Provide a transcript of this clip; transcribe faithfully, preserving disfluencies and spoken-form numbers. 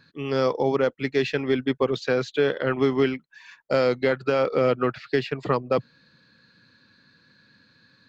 uh, our application will be processed and we will uh, get the uh, notification from the